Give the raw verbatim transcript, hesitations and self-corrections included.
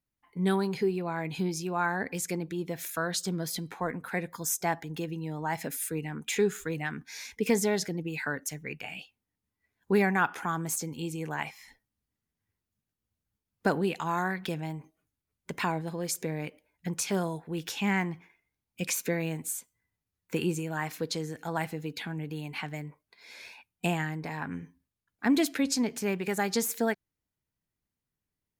knowing who you are and whose you are is going to be the first and most important critical step in giving you a life of freedom, true freedom, because there's going to be hurts every day. We are not promised an easy life, but we are given the power of the Holy Spirit until we can experience the easy life, which is a life of eternity in heaven. And um, I'm just preaching it today because I just feel like